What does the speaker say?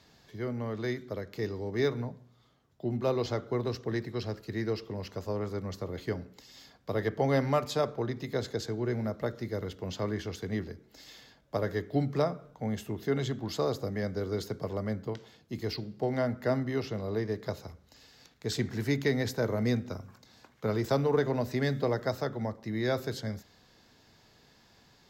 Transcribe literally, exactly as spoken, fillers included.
No es ley para que el Gobierno cumpla los acuerdos políticos adquiridos con los cazadores de nuestra región, para que ponga en marcha políticas que aseguren una práctica responsable y sostenible, para que cumpla con instrucciones impulsadas también desde este Parlamento y que supongan cambios en la ley de caza, que simplifiquen esta herramienta, realizando un reconocimiento a la caza como actividad esencial